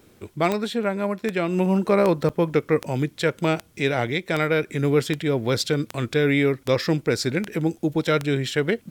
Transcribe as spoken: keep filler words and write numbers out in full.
বাংলাদেশের রাঙ্গামাটিতে জন্মগ্রহণ করা অধ্যাপক ডক্টর অমিত চাকমা এর আগে কানাডার ইউনিভার্সিটি অব ওয়েস্টার্ন অন্টারিওর দশম প্রেসিডেন্ট এবং উপাচার্য হিসেবে